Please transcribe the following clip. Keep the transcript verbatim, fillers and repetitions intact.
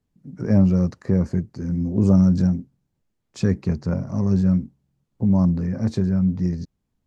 En rahat kıyafetlerimi uzanacağım, çek yatağı, alacağım kumandayı, açacağım diyeceğim.